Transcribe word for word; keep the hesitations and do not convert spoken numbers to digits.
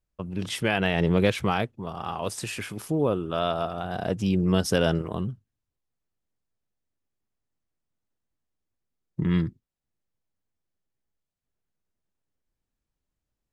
طب اشمعنى يعني ما جاش معاك، ما عوزتش تشوفه ولا قديم مثلا ولا؟ امم.